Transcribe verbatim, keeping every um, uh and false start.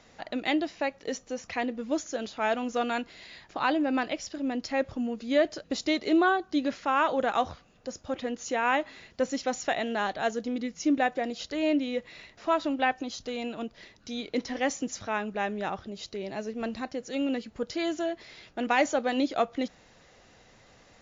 Im Endeffekt ist es keine bewusste Entscheidung, sondern vor allem, wenn man experimentell promoviert, besteht immer die Gefahr oder auch das Potenzial, dass sich was verändert. Also die Medizin bleibt ja nicht stehen, die Forschung bleibt nicht stehen und die Interessensfragen bleiben ja auch nicht stehen. Also man hat jetzt irgendeine Hypothese, man weiß aber nicht, ob nicht